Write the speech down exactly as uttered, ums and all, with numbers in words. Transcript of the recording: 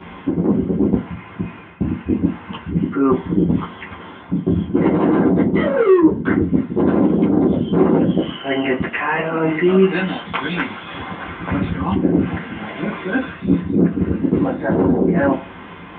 Poop. I can get the kite on these. What's wrong? That's good. What's up with the cow?